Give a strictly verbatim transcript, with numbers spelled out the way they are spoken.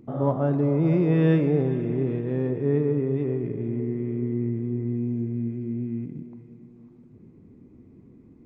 أبو علي